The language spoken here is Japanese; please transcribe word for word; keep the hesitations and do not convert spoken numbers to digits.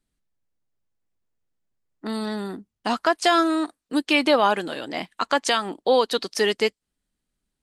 うん。赤ちゃん向けではあるのよね。赤ちゃんをちょっと連れてっ